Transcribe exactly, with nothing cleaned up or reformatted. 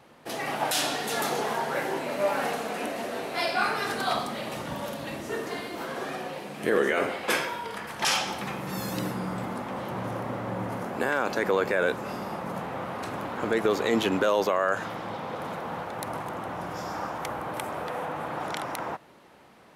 Here we go. Now take a look at it. How big those engine bells are.